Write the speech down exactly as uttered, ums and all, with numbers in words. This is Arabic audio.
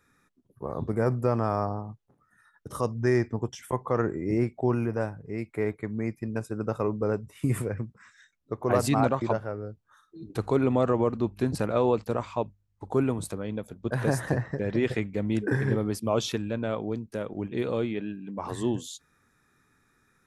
بجد انا اتخضيت، ما كنتش بفكر ايه كل ده، ايه ك- كمية الناس اللي دخلوا البلد دي فاهم؟ ده كل واحد عايزين معاه فيه نرحب. دخل. انت كل مرة برضو بتنسى الأول ترحب بكل مستمعينا في البودكاست التاريخي الجميل اللي ما بيسمعوش إلا أنا وأنت والاي اي المحظوظ.